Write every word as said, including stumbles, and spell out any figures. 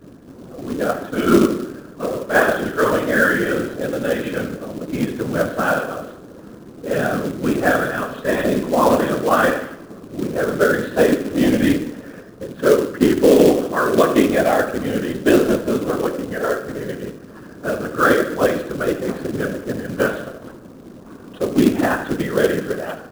We got two of the fastest growing areas in the nation on the east and west side of us. And we have an outstanding quality of life. We have a very safe community. And so people are looking at our community, businesses are looking at our community as a great place to make a significant investment. So we have to be ready for that.